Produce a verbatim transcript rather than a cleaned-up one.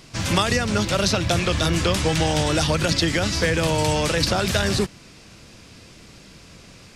Mariam no está resaltando tanto como las otras chicas, pero resalta en su